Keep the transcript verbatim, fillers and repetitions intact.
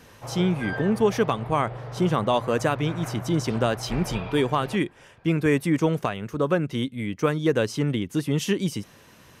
亲语工作室板块欣赏到和嘉宾一起进行的情景对话剧，并对剧中反映出的问题与专业的心理咨询师一起。